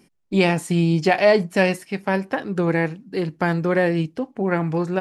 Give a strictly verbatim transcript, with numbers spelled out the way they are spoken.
Y así ya, ay, ¿sabes qué falta? Dorar el pan doradito por ambos